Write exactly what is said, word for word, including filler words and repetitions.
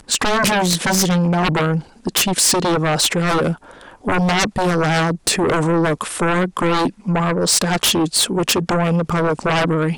Strangers visiting Melbourne, the chief city of Australia, will not be allowed to overlook four great marble statues which adorn the public library.